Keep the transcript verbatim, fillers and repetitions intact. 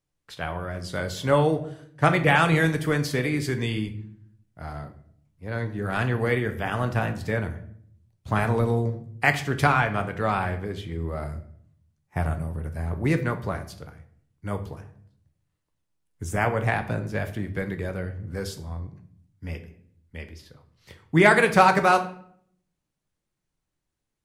Next hour, as uh, snow coming down here in the Twin Cities in the, uh, you know, you're on your way to your Valentine's dinner. Plan a little extra time on the drive as you uh, head on over to that. We have no plans tonight. No plans. Is that what happens after you've been together this long? Maybe. Maybe so. We are going to talk about